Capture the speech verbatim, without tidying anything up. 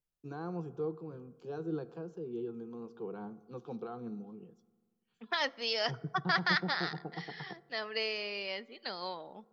Cenábamos y todo con el gas de la casa y ellos mismos nos cobraban, nos compraban el mall y así. Así va. No, hombre, así no.